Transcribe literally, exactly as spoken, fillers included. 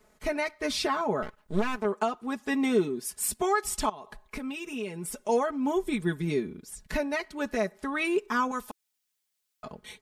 Connect the Shower, Lather Up with the News, Sports Talk, comedians, or movie reviews. Connect with that three-hour